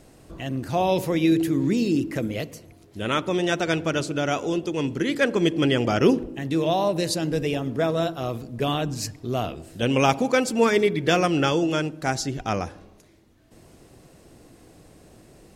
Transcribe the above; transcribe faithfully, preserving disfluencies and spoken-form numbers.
and call for you to recommit. Dan aku menyatakan pada saudara untuk memberikan komitmen yang baru. And do all this under the umbrella of God's love. Dan melakukan semua ini di dalam naungan kasih Allah.